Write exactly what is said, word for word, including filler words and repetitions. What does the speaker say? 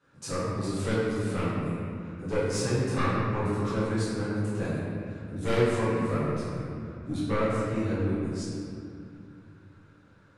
Tsar was a friend of the family, and at the same time one of the cleverest men of the day, and very fond of Valentine, whose birth he had witnessed.